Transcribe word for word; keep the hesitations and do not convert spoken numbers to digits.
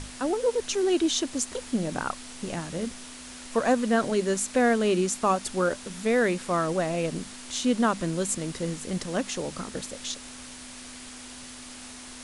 I wonder what your ladyship is thinking about," he added, for evidently this fair lady's thoughts were very far away, and she had not been listening to his intellectual conversation.